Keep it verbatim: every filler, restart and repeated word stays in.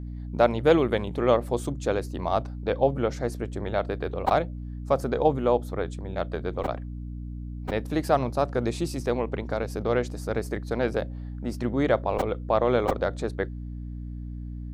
dar nivelul veniturilor a fost sub cel estimat de opt virgulă șaisprezece miliarde de dolari față de opt virgulă optsprezece miliarde de dolari. Netflix a anunțat că deși sistemul prin care se dorește să restricționeze distribuirea parolelor de acces pe